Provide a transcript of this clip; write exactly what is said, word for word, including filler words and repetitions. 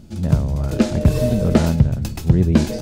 Now, uh, I got something going on. I'm really excited.